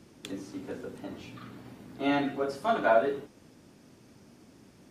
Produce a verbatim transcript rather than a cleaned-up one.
You can see because of the pinch. And what's fun about it